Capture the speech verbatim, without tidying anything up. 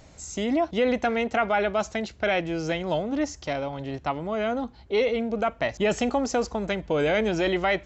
Sicília. E ele também trabalha bastante prédios em Londres, que era onde ele estava morando, e em Budapeste. E assim como seus contemporâneos, ele vai